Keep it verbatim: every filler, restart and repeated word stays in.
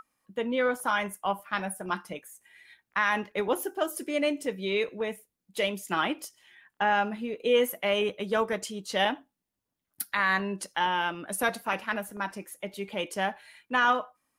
the neuroscience of HANA Semantics. And it was supposed to be an interview with James Knight, um, who is a, a yoga teacher and um, a certified HANA Semantics educator. Now,